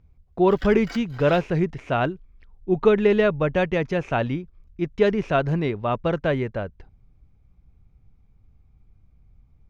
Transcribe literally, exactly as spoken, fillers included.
कोरफडीची गरासहित साल, उकडलेल्या बटाट्याच्या साली इत्यादी साधने वापरता येतात.